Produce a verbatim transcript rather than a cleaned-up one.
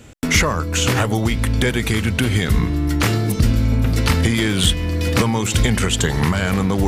Sharks have a week dedicated to him. He is the most interesting man in the world.